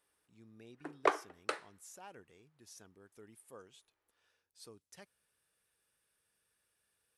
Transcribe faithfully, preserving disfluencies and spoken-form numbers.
you may be listening on Saturday, December thirty-first. So tech